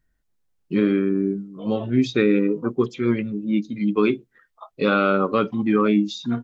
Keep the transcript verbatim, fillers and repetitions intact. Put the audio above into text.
Euh, mon but, c'est de construire une vie équilibrée, euh, remplie de réussite